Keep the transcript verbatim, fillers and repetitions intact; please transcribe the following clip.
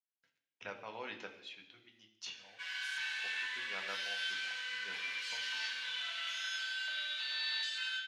La parole est à Monsieur Dominique Tian, pour soutenir l'amendement numéro cent six.